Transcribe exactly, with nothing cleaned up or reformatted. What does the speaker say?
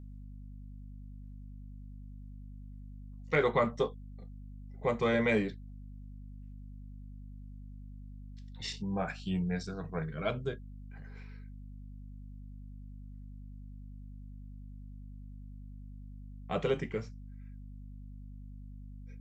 Pero ¿cuánto, cuánto debe medir? Imagínese, es re grande. Atléticas.